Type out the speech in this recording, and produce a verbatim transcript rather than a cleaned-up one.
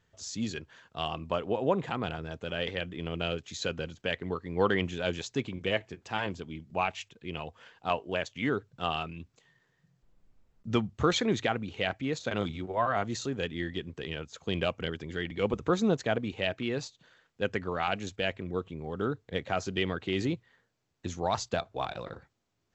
the season. Um, but w- one comment on that that I had, you know, now that you said that it's back in working order, and just, I was just thinking back to times that we watched, you know, out last year. Um, the person who's got to be happiest, I know you are, obviously, that you're getting, th- you know, it's cleaned up and everything's ready to go. But the person that's got to be happiest that the garage is back in working order at Casa de Marchese is Ross Detweiler.